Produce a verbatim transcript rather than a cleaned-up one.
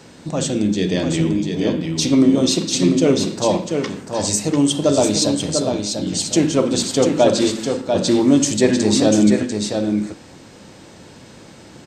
하셨는지에 대한 내용이고요. 지금 이건 십칠 절부터 다시 새로운 소달락이 시작해서 십칠 절부터 십 절까지 어찌 보면 주제를 제시하는